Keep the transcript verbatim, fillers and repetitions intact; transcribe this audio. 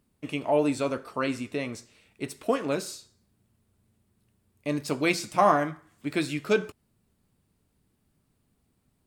thinking all these other crazy things. It's pointless, and it's a waste of time, because you could